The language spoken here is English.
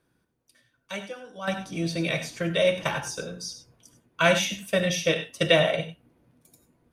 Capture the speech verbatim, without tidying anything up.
I don't like using extra day passes. I should finish it today.